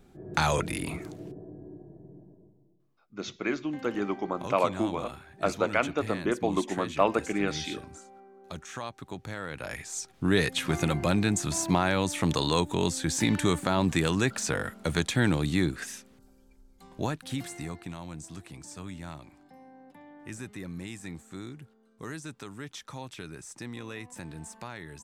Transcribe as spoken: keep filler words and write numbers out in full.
Audi. Després d'un taller documental a Cuba, es decanta també pel documental de creació. A tropical paradise, rich with an abundance of smiles from the locals who seem to have found the elixir of eternal youth. What keeps the Okinawans looking so young? Is it the amazing food, or is it the rich culture that stimulates and inspires